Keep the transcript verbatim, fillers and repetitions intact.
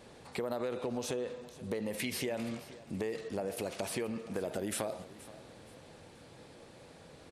que van a ver cómo se benefician de la deflactación de la tarifa